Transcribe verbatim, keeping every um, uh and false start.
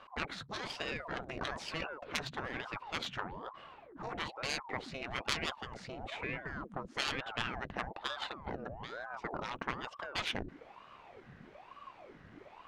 exclusive of the unsealed history of music history, who does not perceive that anything seemed truer from savage man the temptation and the means of altering its condition?